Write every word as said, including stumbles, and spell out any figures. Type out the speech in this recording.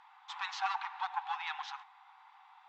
Pensaron que poco podíamos hacer.